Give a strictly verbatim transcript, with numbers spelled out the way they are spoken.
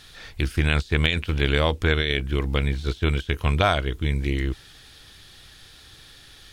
il finanziamento delle opere di urbanizzazione secondaria, quindi